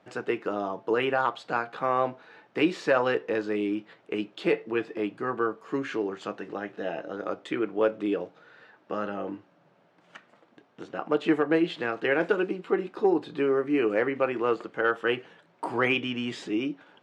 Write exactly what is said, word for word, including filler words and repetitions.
I think uh, Blade Ops dot com, they sell it as a, a kit with a Gerber Crucial or something like that, a, a two-in-one deal. But um, there's not much information out there, and I thought it'd be pretty cool to do a review. Everybody loves the Parafray. Great E D C.